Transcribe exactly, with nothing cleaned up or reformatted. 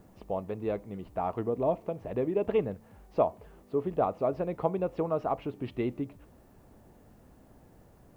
spawnt. Wenn der nämlich darüber läuft, dann seid ihr wieder drinnen. So, so viel dazu. Also eine Kombination aus Abschuss bestätigt